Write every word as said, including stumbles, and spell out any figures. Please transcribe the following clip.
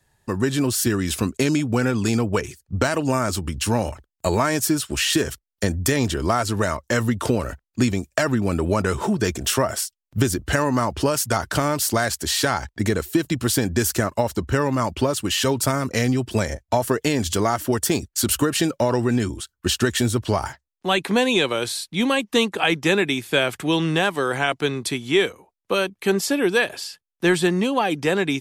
Original series from Emmy winner Lena Waithe. Battle lines will be drawn, alliances will shift, and danger lies around every corner, leaving everyone to wonder who they can trust. Visit ParamountPlus.com slash The Chi to get a fifty percent discount off the Paramount Plus with Showtime annual plan. Offer ends July fourteenth. Subscription auto-renews. Restrictions apply. Like many of us, you might think identity theft will never happen to you. But consider this. There's a new identity